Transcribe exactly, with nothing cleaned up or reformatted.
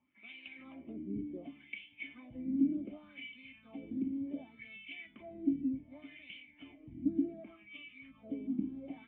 Bailalo un poquito, no duro suavecito, mira, yo sé que tú quieres, mira un poquito, vaya.